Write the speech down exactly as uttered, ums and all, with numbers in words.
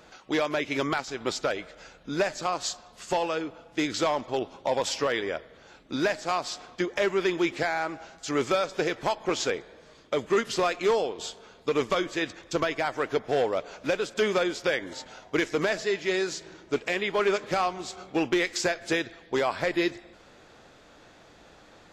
we are making a massive mistake. Let us follow the example of Australia. Let us do everything we can to reverse the hypocrisy of groups like yours that have voted to make Africa poorer. Let us do those things. But if the message is that anybody that comes will be accepted, we are headed